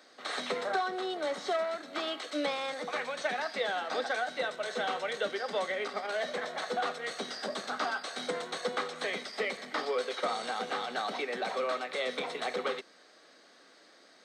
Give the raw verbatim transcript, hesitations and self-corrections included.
Tony no es short dick man. Hombre, muchas gracias, muchas gracias por ese bonito piropo que he dicho. Sí, sí. You were the crown, now, now, now. Tienes la corona que es like a ready.